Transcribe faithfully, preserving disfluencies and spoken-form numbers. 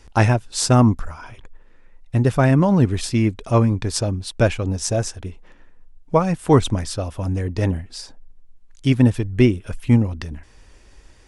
I have some pride, and if I am only received owing to some special necessity, why force myself on their dinners, even if it be a funeral dinner?